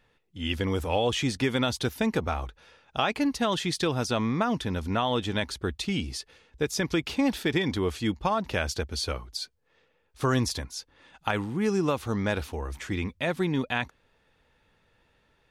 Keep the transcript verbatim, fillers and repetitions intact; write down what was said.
Even with all she's given us to think about, I can tell she still has a mountain of knowledge and expertise that simply can't fit into a few podcast episodes. For instance, I really love her metaphor of treating every new act